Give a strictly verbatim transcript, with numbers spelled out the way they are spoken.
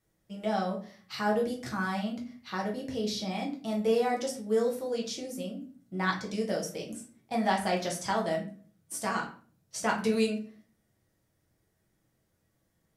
They know how to be kind, how to be patient, and they are just willfully choosing not to do those things. And thus I just tell them, stop, stop doing